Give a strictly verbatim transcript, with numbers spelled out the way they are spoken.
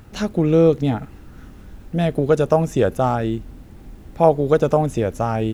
ถ้ากูเลิกเนี่ยแม่กูก็จะต้องเสียใจพ่อกูก็จะต้องเสียใจ